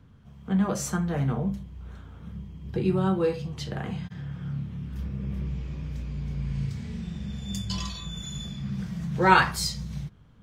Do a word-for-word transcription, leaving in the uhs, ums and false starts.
I know it's Sunday and all, but you are working today. Right.